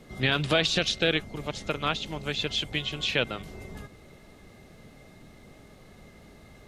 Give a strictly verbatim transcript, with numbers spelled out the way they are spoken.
Miałem dwadzieścia cztery, kurwa czternaście, mam dwadzieścia trzy, pięćdziesiąt siedem.